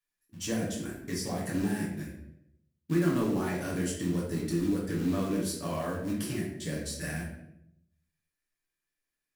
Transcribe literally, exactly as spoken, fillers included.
Judgment is like a magnet. We don't know why others do what they do, what their motives are. We can't judge that.